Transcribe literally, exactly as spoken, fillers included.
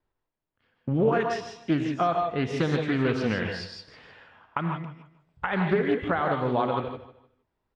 What is up, Asymmetry listeners? I'm I'm very proud of a lot of the